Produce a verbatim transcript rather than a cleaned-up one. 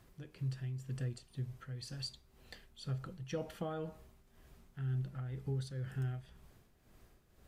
that contains the data to be processed. So I've got the job file, and I also have